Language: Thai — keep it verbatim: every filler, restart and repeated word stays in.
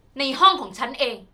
ในห้องของฉันเอง